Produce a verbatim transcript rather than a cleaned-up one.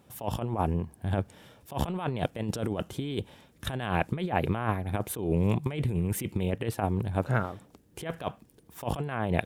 Falcon วันนะครับ Falcon วันเนี่ยเป็นจรวดที่ขนาดไม่ใหญ่มากนะครับสูงไม่ถึงสิบเมตรด้วยซ้ำนะครับเทียบกับ Falcon ไนน์เนี่ย